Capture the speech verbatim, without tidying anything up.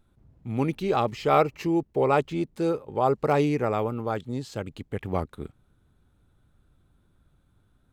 مُنکی آبشار چھُ پولاچی تہٕ والپرایی رلاون واجنہِ سڑکہِ پٮ۪ٹھ واقعہ۔